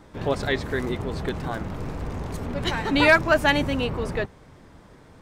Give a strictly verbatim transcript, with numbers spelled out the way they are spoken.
plus ice cream equals good time. Good time. New York plus anything equals good.